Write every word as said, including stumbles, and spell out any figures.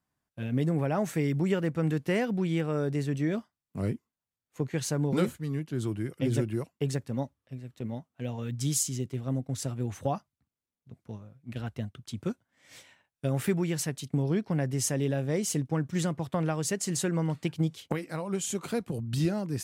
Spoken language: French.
Euh, mais donc voilà, on fait bouillir des pommes de terre, bouillir euh, des œufs durs. Oui. Il faut cuire sa morue. neuf minutes les œufs durs. Exact- les œufs durs. Exactement, exactement. Alors euh, dix, ils étaient vraiment conservés au froid, donc pour euh, gratter un tout petit peu. Euh, on fait bouillir sa petite morue qu'on a dessalée la veille. C'est le point le plus important de la recette, c'est le seul moment technique. Oui, alors le secret pour bien